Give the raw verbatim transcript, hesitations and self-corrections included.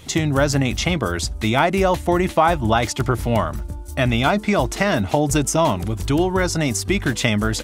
tuned resonate chambers the I D L forty-five likes to perform. And the I P L ten holds its own with dual resonate speaker chambers